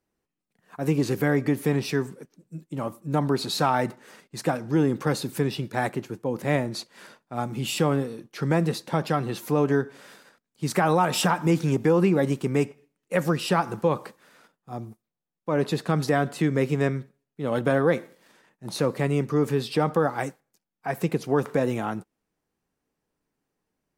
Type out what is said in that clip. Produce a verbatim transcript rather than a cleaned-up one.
I think he's a very good finisher, you know, numbers aside. He's got a really impressive finishing package with both hands. Um, he's shown a tremendous touch on his floater. He's got a lot of shot-making ability, right? He can make every shot in the book. Um, but it just comes down to making them, you know, at a better rate. And so can he improve his jumper? I, I think it's worth betting on.